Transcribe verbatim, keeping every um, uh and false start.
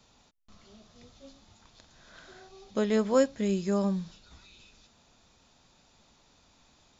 болевой прием